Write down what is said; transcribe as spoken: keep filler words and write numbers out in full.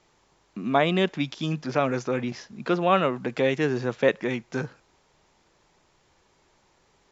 minor tweaking to some of the stories because one of the characters is a fat character.